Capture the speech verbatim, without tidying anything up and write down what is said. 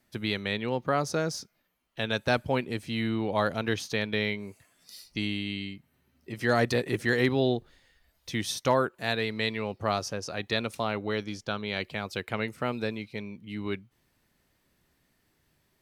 to be a manual process. And at that point, if you are understanding the, if you're ident- if you're able to start at a manual process, identify where these dummy accounts are coming from, then you can, you would